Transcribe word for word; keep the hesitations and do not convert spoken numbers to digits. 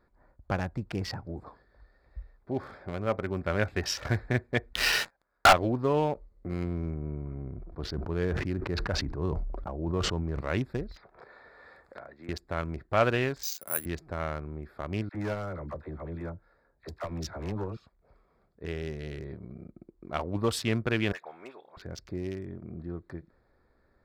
Para ti, ¿qué es agudo? Uf, menuda pregunta me haces. Agudo, mmm, pues se puede decir que es casi todo. Agudo son mis raíces. Allí están mis padres, allí están mi familia, gran parte de mi familia, están mis amigos. Eh, agudo siempre viene conmigo. O sea, es que yo que